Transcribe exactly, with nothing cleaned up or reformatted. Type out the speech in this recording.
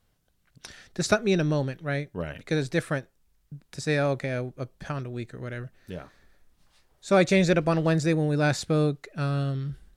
to stop me in a moment, right? Right. Because it's different to say, oh, okay, a, a pound a week or whatever. Yeah. So I changed it up on Wednesday when we last spoke. Um,